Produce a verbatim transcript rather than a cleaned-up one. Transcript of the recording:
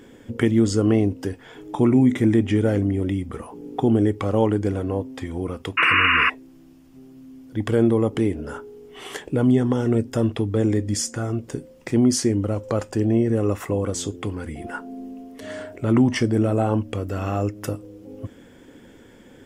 imperiosamente colui che leggerà il mio libro, come le parole della notte ora toccano me. Riprendo la penna. La mia mano è tanto bella e distante che mi sembra appartenere alla flora sottomarina. La luce della lampada alta